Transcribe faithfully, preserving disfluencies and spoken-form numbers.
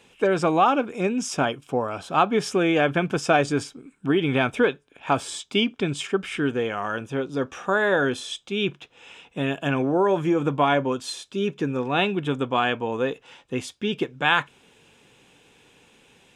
there's a lot of insight for us. Obviously, I've emphasized this reading down through it, how steeped in Scripture they are, and their, their prayer is steeped in, in a worldview of the Bible. It's steeped in the language of the Bible. They, they speak it back.